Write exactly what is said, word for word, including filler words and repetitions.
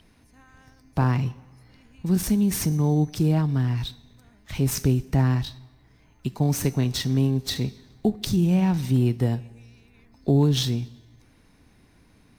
Pai, você me ensinou o que é amar, respeitar e, consequentemente, o que é a vida. Hoje,